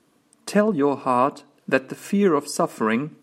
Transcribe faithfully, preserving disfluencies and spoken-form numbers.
Tell your heart that the fear of suffering